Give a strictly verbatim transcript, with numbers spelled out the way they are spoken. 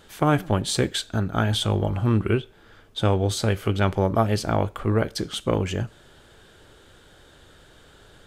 five point six and I S O one hundred. So we'll say, for example, that that is our correct exposure.